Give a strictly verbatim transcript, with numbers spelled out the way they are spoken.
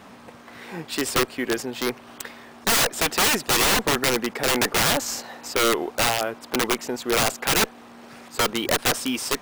She's so cute, isn't she? Alright, so today's video, we're going to be cutting the grass. So, uh, it's been a week since we last cut it. So the F S E six